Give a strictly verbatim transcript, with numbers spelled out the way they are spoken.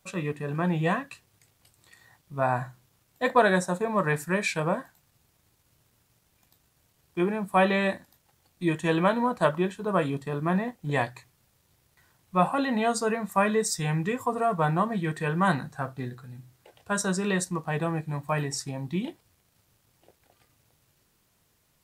یوتیل من یک و یک بار اگر صفحه ما رفرش شود ببینیم فایل یوتیل من ما تبدیل شده به یوتیل من یک و حال نیاز داریم فایل سی ام دی خود را به نام یوتیل من تبدیل کنیم. پس از این لیست ما پیدا میکنیم فایل سی ام دی